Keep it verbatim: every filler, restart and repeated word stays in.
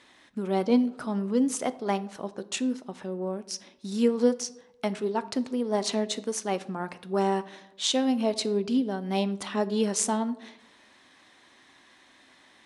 Noureddin, convinced at length of the truth of her words, yielded and reluctantly led her to the slave market, where, showing her to a dealer named Hagi Hassan,